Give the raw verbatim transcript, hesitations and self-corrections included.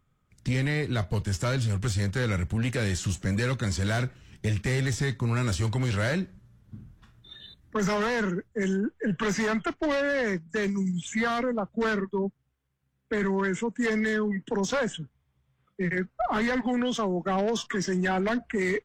¿Tiene la potestad del señor presidente de la República de suspender o cancelar el T L C con una nación como Israel? Pues a ver, el, el presidente puede denunciar el acuerdo, pero eso tiene un proceso. Eh, hay algunos abogados que señalan que